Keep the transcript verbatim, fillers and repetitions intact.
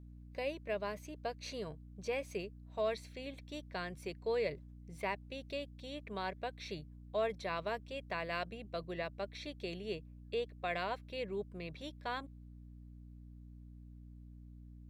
कई प्रवासी पक्षियों, जैसे हॉर्सफ़ील्ड की कांस्य कोयल, ज़ैप्पी के कीटमार पक्षी और जावा के तालाबी बगुला पक्षी के लिए एक पड़ाव के रूप में भी काम